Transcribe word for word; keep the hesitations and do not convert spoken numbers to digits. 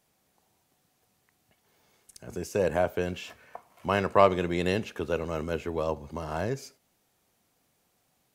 As I said, half inch. Mine are probably going to be an inch because I don't know how to measure well with my eyes.